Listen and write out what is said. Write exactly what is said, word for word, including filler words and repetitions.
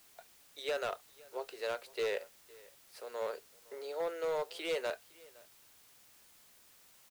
嫌なわけじゃなくて、その日本の綺麗な